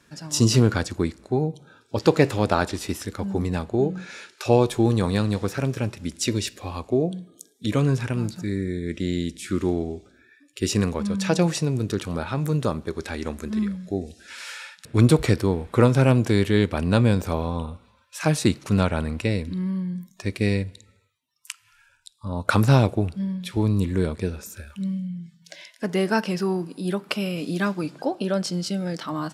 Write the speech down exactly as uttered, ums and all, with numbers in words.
맞아, 맞아. 진심을 가지고 있고 어떻게 더 나아질 수 있을까 음, 고민하고 음. 더 좋은 영향력을 사람들한테 미치고 싶어하고 음. 이러는 사람들이 맞아. 주로 계시는 거죠. 음. 찾아오시는 분들 정말 한 분도 안 빼고 다 이런 분들이었고 음. 운 좋게도 그런 사람들을 만나면서 살 수 있구나라는 게 음. 되게 어, 감사하고 음. 좋은 일로 여겨졌어요. 음. 그러니까 내가 계속 이렇게 일하고 있고 이런 진심을 담아서